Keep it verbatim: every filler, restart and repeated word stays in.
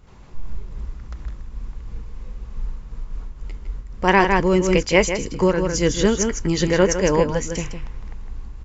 парад воинской части город дзержинск нижегородской области